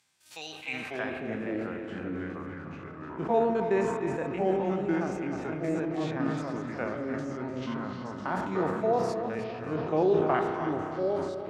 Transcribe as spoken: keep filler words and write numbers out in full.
The problem with this is that it only has a ten percent chance to occur. After your force split, it will go back to your force